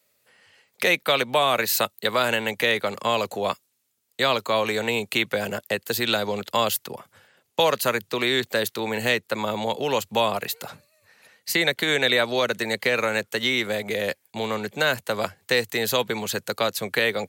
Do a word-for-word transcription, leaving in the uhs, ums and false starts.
Keikka oli baarissa ja vähän ennen keikan alkua jalka oli jo niin kipeänä, että sillä ei voinut astua. Portsarit tuli yhteistuumin heittämään mua ulos baarista. Siinä kyyneliä vuodatin ja kerroin, että J V G mun on nyt nähtävä. Tehtiin sopimus, että katson keikan